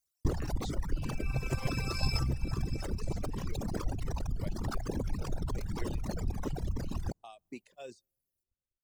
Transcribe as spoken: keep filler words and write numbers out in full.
Uh, because